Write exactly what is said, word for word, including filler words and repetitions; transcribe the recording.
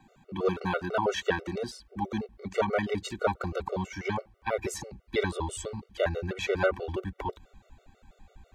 Dolayımlarına hoş geldiniz. Bugün mükemmeliyetçilik hakkında konuşacağım. Herkesin biraz olsun kendinde bir şeyler bulduğu bir podcast.